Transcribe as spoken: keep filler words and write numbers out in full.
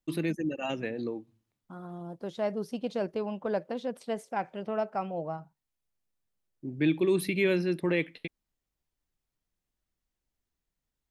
दूसरे से नाराज है लोग। हाँ, तो शायद उसी के चलते उनको लगता है शायद स्ट्रेस फैक्टर थोड़ा कम होगा। बिल्कुल उसी की वजह से थोड़े एक्टिव